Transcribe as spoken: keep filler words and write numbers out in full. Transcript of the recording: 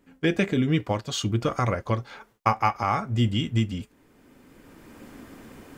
vedete che lui mi porta subito al record A A A D D D D.